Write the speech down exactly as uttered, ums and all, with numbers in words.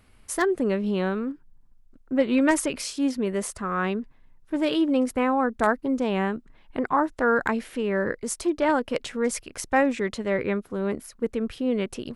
something of him. But you must excuse me this time, for the evenings now are dark and damp, and Arthur, I fear, is too delicate to risk exposure to their influence with impunity.